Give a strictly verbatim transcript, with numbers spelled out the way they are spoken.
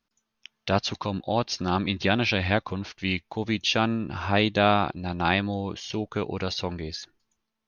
Dazu kommen Ortsnamen indianischer Herkunft wie Cowichan, Haida, Nanaimo, Zoque oder Songhees.